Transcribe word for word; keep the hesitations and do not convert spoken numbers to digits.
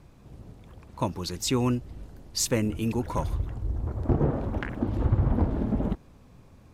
Komposition Sven Ingo Koch.